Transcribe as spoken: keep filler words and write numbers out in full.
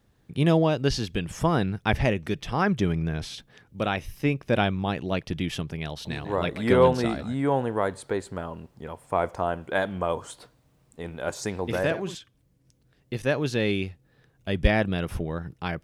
you know what, this has been fun. I've had a good time doing this, but I think that I might like to do something else now. Right. Like you go only inside. You only ride Space Mountain, you know, five times at most in a single day. If that was, if that was a a bad metaphor, I